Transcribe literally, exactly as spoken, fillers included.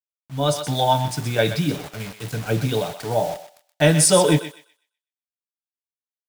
must belong to the ideal. I mean, it's an ideal after all. And so if